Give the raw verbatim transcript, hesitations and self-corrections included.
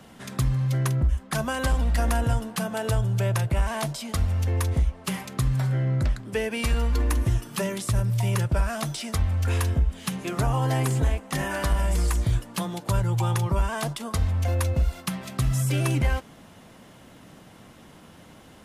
Come along, come along, come along, babe, I got you. Yeah. Baby, you, there is something about you. Your all eyes like dice. Momukwano gwa mulwatu. See down.